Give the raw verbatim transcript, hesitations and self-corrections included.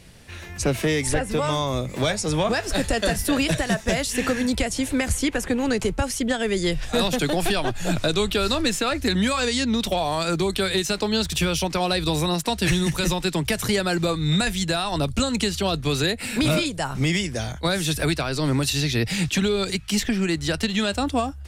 Ça fait exactement. Ça ouais, ça se voit. Ouais, parce que t'as, t'as le sourire, t'as la pêche, c'est communicatif. Merci, parce que nous, on n'était pas aussi bien réveillés. Ah non, je te confirme. Donc, euh, non, mais c'est vrai que t'es le mieux réveillé de nous trois. Hein. Donc, euh, et ça tombe bien, parce que tu vas chanter en live dans un instant. T'es venu nous présenter ton quatrième album, Ma Vida. On a plein de questions à te poser. Mi Vida. Euh, Mi Vida. Ouais, je, ah oui, t'as raison, mais moi, tu sais que j'ai. Tu le. Et qu'est-ce que je voulais te dire? T'es du matin, toi?